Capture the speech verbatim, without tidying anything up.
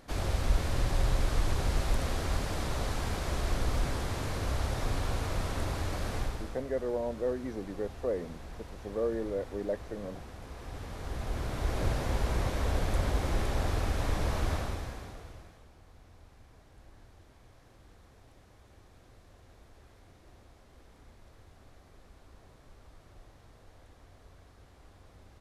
You can get around very easily with train. It is a very relaxing and